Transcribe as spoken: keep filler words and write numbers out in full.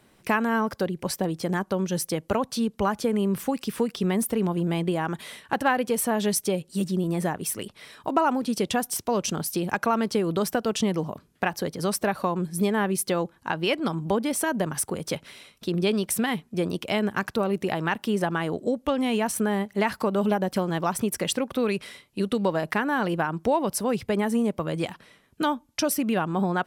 Kanál, ktorý postavíte na tom, že ste proti plateným fujky fujky mainstreamovým médiám a tvárite sa, že ste jediný nezávislí. Obalamutíte časť spoločnosti a klamete ju dostatočne dlho. Pracujete so strachom, s nenávisťou a v jednom bode sa demaskujete. Kým denník SME, denník N, Aktuality aj Markíza majú úplne jasné, ľahko dohľadateľné vlastnícke štruktúry, YouTubeové kanály vám pôvod svojich peňazí nepovedia. No, čo si by vám mohol